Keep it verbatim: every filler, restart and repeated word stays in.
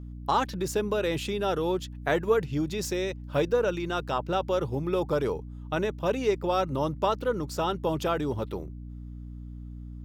આઠ ડિસેમ્બર એંશીના રોજ, એડવર્ડ હ્યુજીસે હૈદર અલીના કાફલા પર હુમલો કર્યો અને ફરી એકવાર નોંધપાત્ર નુકસાન પહોંચાડ્યું હતું.